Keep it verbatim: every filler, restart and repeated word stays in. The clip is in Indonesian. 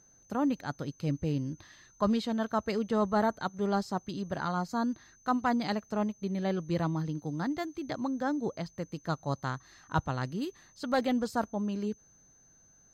elektronik atau e-campaign. Komisioner K P U Jawa Barat Abdullah Sapii beralasan kampanye elektronik dinilai lebih ramah lingkungan dan tidak mengganggu estetika kota. Apalagi sebagian besar pemilih